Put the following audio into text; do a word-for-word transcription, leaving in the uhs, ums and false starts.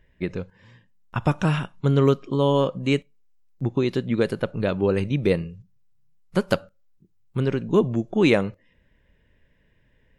gitu. Apakah menurut lo, Dit, buku itu juga tetap nggak boleh di-ban? Tetap. Menurut gue buku yang